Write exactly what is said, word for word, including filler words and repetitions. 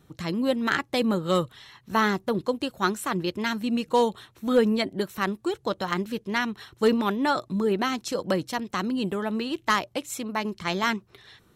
Thái Nguyên mã T M G và Tổng công ty khoáng sản Việt Nam Vimico vừa nhận được phán quyết của Tòa án Việt Nam với món nợ mười ba triệu bảy trăm tám mươi nghìn đô la Mỹ tại Eximbank Thái Lan.